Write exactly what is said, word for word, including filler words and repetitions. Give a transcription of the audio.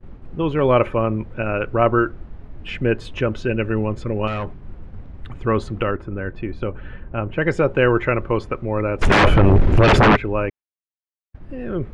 those are a lot of fun. Uh, Robert Schmitz jumps in every once in a while, throws some darts in there too. So um, check us out there. We're trying to post that more of that stuff and let us know what you like. Yeah.